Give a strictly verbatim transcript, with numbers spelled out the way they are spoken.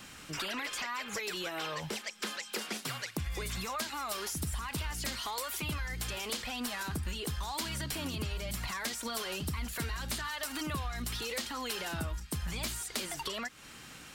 Gamertag Radio. With your hosts, podcaster Hall of Famer Danny Pena, the always opinionated Paris Lilly, and from outside of the norm, Peter Toledo. This is Gamer...